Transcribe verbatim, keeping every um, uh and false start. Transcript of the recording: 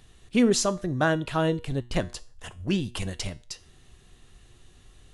Here is something mankind can attempt that we can attempt.